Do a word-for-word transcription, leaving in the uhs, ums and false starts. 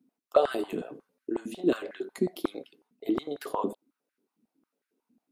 Par ailleurs, le village de Kuching est limitrophe.